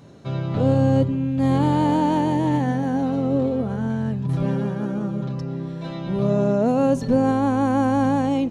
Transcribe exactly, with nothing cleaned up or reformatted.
But now I'm found, was blind.